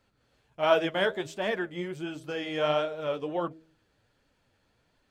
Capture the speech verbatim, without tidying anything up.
Uh, the American Standard uses the, uh, uh, the word